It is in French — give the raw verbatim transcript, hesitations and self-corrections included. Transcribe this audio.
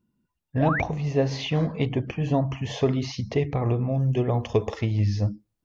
L'improvisation est de plus en plus sollicitée par le monde de l'entreprise.